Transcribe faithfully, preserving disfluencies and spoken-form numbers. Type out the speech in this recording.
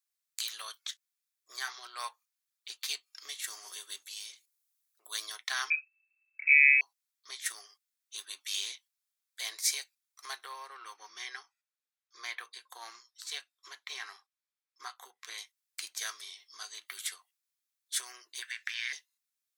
kiloc nyamo lok i kit me cungo i wi biye, gwenyo tam me cung i wi biye, pien cik ma doro lobo meno, medo i kom cik matino ma kubbe ki jami magi ducu. Cung i wi biye